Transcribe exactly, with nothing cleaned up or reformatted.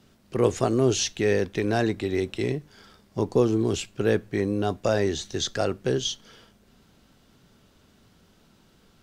Προφανώς και την άλλη Κυριακή ο κόσμος πρέπει να πάει στις κάλπες